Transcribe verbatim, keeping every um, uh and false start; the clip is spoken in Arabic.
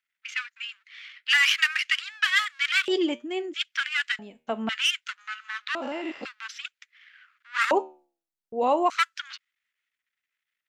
بيساوي اتنين. لأ إحنا محتاجين بقى نلاقي الاتنين دي بطريقة تانية. طب ما ليه؟ طب ما الموضوع بسيط وأهو وهو خط مس